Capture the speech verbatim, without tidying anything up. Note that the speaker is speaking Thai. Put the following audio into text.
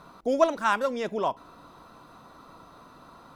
กูก็รำคาญไม่ต้องเมียกูหรอก